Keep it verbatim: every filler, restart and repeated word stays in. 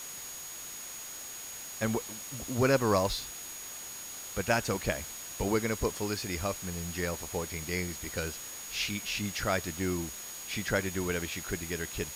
and wh- whatever else, but that's okay. But we're going to put Felicity Huffman in jail for fourteen days because she she tried to do she tried to do whatever she could to get her kid